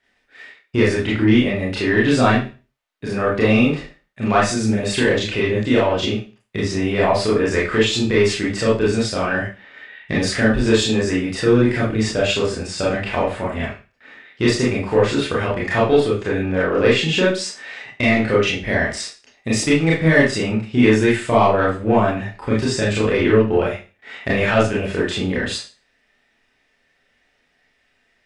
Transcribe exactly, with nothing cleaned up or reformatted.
He has a degree in interior design, is an ordained and licensed minister educated in theology. He also is a Christian-based retail business owner, and his current position is a utility company specialist in Southern California. He has taken courses for helping couples within their relationships and coaching parents. And speaking of parenting, he is a father of one quintessential eight-year-old boy and a husband of thirteen years.